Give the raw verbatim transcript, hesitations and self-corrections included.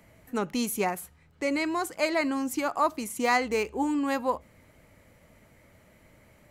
Noticias. Tenemos el anuncio oficial de un nuevo